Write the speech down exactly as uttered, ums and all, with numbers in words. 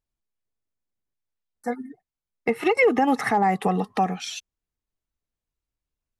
طب افرضي ودانه اتخلعت ولا اتطرش؟